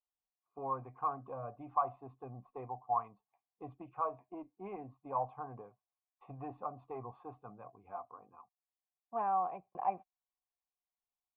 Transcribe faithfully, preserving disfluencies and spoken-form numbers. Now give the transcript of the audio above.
for the current uh, DeFi system stablecoins is because it is the alternative to this unstable system that we have right now. Well, I, I